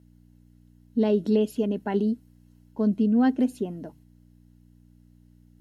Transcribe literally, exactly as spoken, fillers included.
La Iglesia nepalí continúa creciendo.